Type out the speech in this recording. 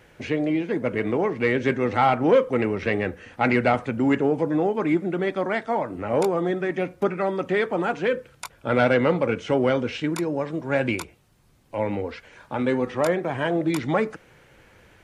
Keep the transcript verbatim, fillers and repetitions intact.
Sing easy, but in those days it was hard work when he was singing, and you'd have to do it over and over even to make a record. Now, I mean, they just put it on the tape and that's it. And I remember it so well, the studio wasn't ready, almost, and they were trying to hang these mics.